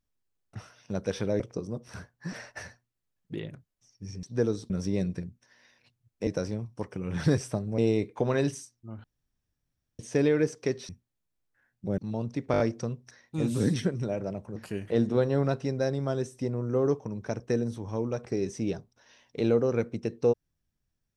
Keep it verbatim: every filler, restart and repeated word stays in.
La tercera abiertos, ¿no? Bien. Sí, sí. De los, lo siguiente. Meditación, porque los leones están muy... eh, como en el, s- Ah. el célebre sketch, bueno, Monty Python, el Mm, dueño, la verdad no conozco, ok. el dueño de una tienda de animales tiene un loro con un cartel en su jaula que decía, el loro repite todo